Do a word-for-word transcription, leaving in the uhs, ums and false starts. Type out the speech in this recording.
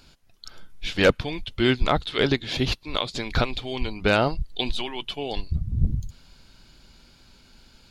Schwerpunkt bilden aktuelle Geschichten aus den Kantonen Bern und Solothurn.